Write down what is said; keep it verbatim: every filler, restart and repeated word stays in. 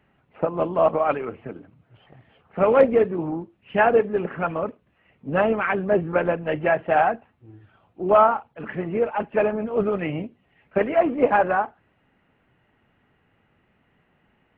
صلى الله عليه وسلم، فوجدوه شارب للخمر نايم على المزبلة النجاسات، والخنزير أكل من أذنه. فلأجل هذا